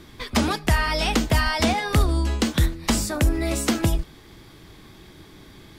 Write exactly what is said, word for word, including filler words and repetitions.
Como dale, dale, uh, so nice to meet.